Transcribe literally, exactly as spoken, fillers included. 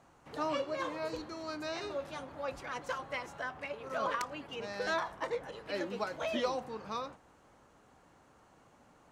Tony, what the hell you doing, man? That little young boy trying to talk that stuff, man. You know how we get it, huh? You hey, we about to pee off on, huh?